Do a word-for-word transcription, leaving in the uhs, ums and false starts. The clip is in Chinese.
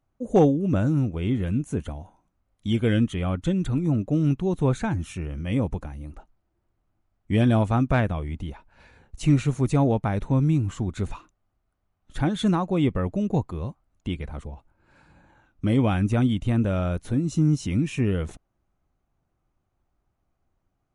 祸无门，为人自招。一个人只要真诚用功，多做善事，没有不感应的。袁了凡拜倒于地啊，请师父教我摆脱命数之法。禅师拿过一本功过格，递给他说：每晚将一天的存心行事